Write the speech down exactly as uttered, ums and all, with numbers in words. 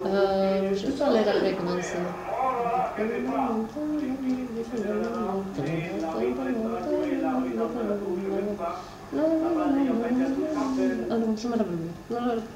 Uh, deixa eu só ler a frequência.